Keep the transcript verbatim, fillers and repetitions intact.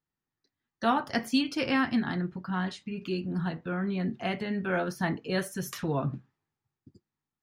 Dort erzielte er in einem Pokalspiel gegen Hibernian Edinburgh sein erstes Tor.